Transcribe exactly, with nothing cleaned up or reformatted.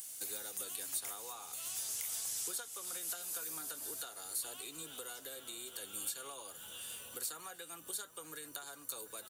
negara bagian Sarawak. Pusat pemerintahan Kalimantan Utara saat ini berada di Tanjung Selor, bersama dengan pusat pemerintahan Kabupaten